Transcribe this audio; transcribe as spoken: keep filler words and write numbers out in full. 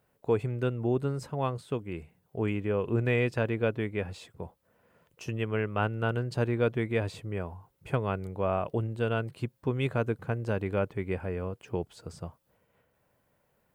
고 힘든 모든 상황 속이 오히려 은혜의 자리가 되게 하시고 주님을 만나는 자리가 되게 하시며 평안과 온전한 기쁨이 가득한 자리가 되게 하여 주옵소서.